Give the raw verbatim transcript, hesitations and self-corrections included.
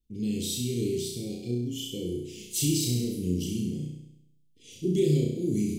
Dnes je rojstá Augustov, císařovnou Říma. Uběhlo pouhých